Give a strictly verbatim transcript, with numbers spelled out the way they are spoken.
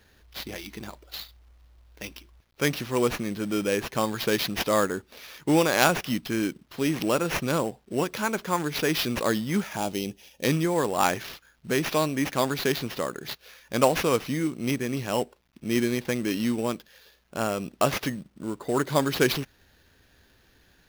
see how you can help us. Thank you. Thank you for listening to today's Conversation Starter. We want to ask you to please let us know, what kind of conversations are you having in your life based on these conversation starters? And also, if you need any help, need anything that you want um, us to record a conversation,